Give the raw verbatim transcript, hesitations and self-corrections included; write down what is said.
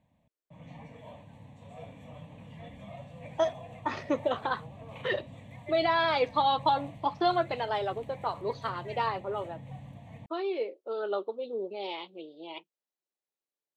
เออไม่ได้พอพอพอเครื่องมันเป็นอะไรเราก็จะตอบลูกค้าไม่ได้เพราะเราแบบเฮ้ยเออเราก็ไม่รู้ไงอย่างงี้ไง